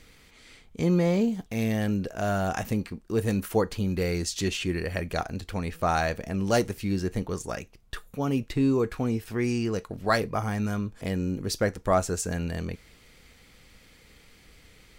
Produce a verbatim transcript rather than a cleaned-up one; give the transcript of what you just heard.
in May, and uh, I think within fourteen days, Just Shoot It had gotten to twenty-five, and Light the Fuse I think was like twenty-two or twenty-three, like right behind them, and Respect the Process and, and make